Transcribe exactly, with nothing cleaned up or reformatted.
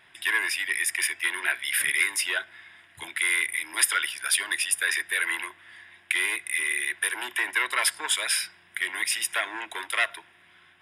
Quiere decir es que se tiene una diferencia con que en nuestra legislación exista ese término que eh, permite, entre otras cosas, que no exista un contrato